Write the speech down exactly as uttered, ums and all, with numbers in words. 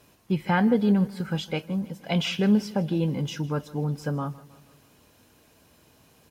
Die Fernbedienung zu verstecken ist ein schlimmes Vergehen in Schuberts Wohnzimmer.